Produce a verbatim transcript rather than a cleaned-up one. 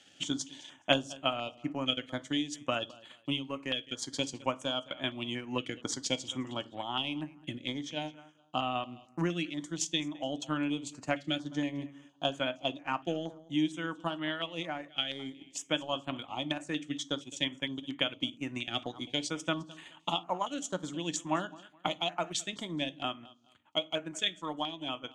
as uh, people in other countries, but when you look at the success of WhatsApp and when you look at the success of something like Line in Asia, um, really interesting alternatives to text messaging. As a, an Apple user primarily, I, I spend a lot of time with iMessage, which does the same thing, but you've got to be in the Apple ecosystem. Uh, a lot of this stuff is really smart. I, I, I was thinking that um, I, I've been saying for a while now that